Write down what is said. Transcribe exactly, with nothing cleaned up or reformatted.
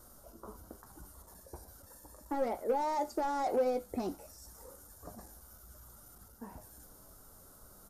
Okay, let's try with pink.